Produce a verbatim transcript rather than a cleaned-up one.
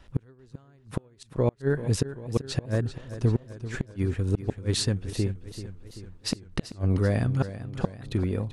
but her resigned voice brought her, as her always had, the tribute of the boy's sympathy. Sit down, Graham. Talk to you.